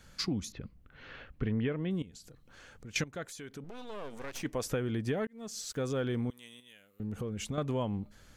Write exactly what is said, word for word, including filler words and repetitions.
Шустин, премьер-министр. Причем как все это было? Врачи поставили диагноз, сказали ему: не-не-не, Михаил Ильич, надо вам